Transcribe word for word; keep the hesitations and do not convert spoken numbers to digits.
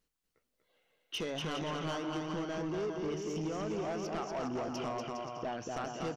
که هماهنگ کننده بسیاری از فعالیت‌ها در سطح